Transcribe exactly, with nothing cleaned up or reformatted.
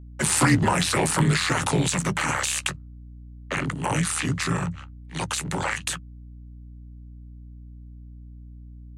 I freed myself from the shackles of the past, and my future looks bright.